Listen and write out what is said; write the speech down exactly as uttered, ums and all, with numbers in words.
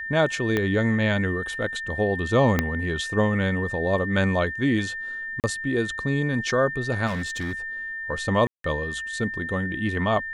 Naturally, a young man who expects to hold his own when he is thrown in with a lot of men like these must be as clean and sharp as a hound's tooth, or some other fellow's simply going to eat him up.